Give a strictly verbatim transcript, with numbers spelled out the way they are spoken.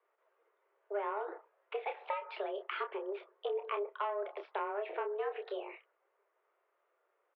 Well, this exactly happened in an old story from Novigear.